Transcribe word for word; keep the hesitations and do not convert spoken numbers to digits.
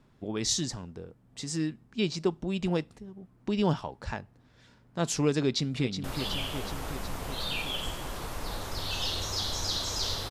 我为市场的，其实业绩都不一定会不一定会好看。那除了这个晶片，晶片，晶片，晶片，晶片，晶片。